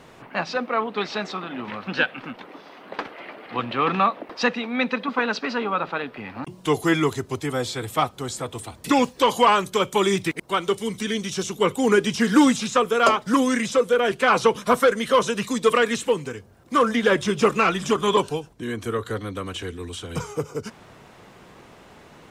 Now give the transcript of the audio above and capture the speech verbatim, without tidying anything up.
Ha sempre avuto il senso dell'umor. Già. Buongiorno. Senti, mentre tu fai la spesa io vado a fare il pieno. Tutto quello che poteva essere fatto è stato fatto. Tutto quanto è politica. Quando punti l'indice su qualcuno e dici lui ci salverà, lui risolverà il caso, affermi cose di cui dovrai rispondere. Non li leggi i giornali il giorno dopo? Diventerò carne da macello, lo sai.